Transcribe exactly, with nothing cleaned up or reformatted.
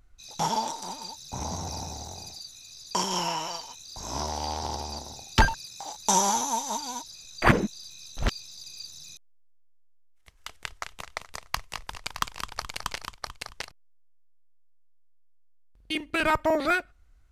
Imperatorze?